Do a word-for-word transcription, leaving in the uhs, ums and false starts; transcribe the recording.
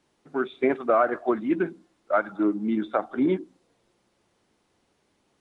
por cento da área colhida, área do milho safrinha.